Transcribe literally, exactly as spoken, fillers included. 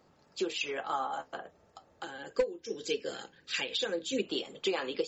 就是呃呃构筑这个海上据点的这样的一个